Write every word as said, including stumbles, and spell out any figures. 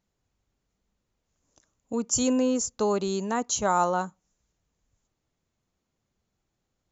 утиные истории начало